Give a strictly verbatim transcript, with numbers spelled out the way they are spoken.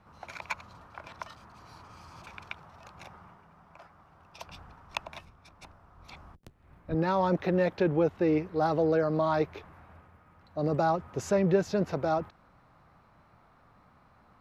And now I'm connected with the lavalier mic. I'm about the same distance, about